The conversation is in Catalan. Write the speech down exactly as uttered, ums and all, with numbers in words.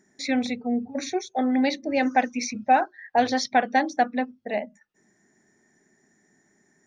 i concursos on només podien participar els espartans de ple dret.